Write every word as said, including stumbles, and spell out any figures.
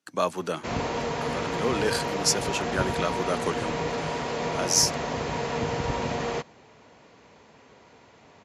בעבודה, אבל אני לא הולך עם הספר של ביאליק לעבודה כל יום. אז